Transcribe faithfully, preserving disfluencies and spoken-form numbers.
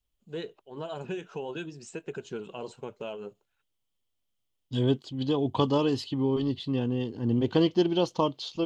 Ve onlar arabayı kovalıyor. Biz bisikletle kaçıyoruz ara sokaklardan. Evet, bir de o kadar eski bir oyun için yani hani mekanikleri biraz tartışılabilir